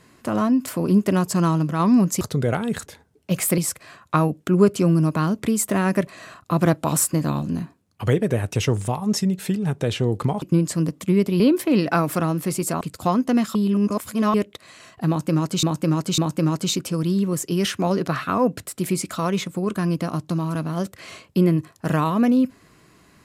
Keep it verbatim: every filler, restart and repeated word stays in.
Talent von internationalem Rang und sie und erreicht. Extris, auch blutjunger Nobelpreisträger, aber er passt nicht allen. Aber eben, der hat ja schon wahnsinnig viel hat er schon gemacht. neunzehnhundertdreiunddreißig viel, auch vor allem für seine Quantenmechanik aufgenommen, eine mathematische, mathematische, mathematische Theorie, die das erste Mal überhaupt die physikalischen Vorgänge in der atomaren Welt in einen Rahmen